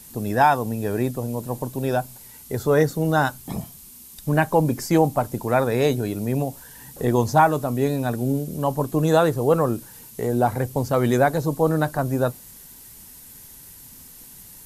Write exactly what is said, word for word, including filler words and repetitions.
oportunidad, Domínguez Britos en otra oportunidad. Eso es una, una convicción particular de ellos, y el mismo eh, Gonzalo también en alguna oportunidad dice, bueno, el, eh, la responsabilidad que supone una candidatura